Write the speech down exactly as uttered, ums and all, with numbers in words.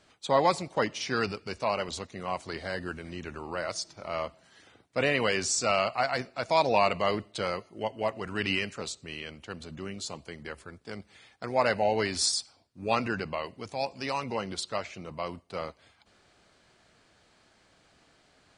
So I wasn't quite sure that they thought I was looking awfully haggard and needed a rest. Uh, but anyways, uh, I, I thought a lot about uh, what, what would really interest me in terms of doing something different, and, and what I've always wondered about with all the ongoing discussion about uh,